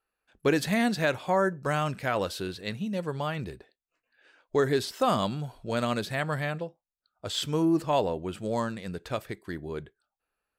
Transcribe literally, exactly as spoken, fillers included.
But his hands had hard brown calluses, and he never minded. Where his thumb went on his hammer handle, a smooth hollow was worn in the tough hickory wood.